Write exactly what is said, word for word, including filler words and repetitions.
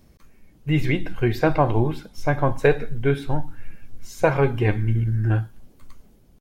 dix-huit rue Sainte-Androusse, cinquante-sept, deux cents Sarreguemines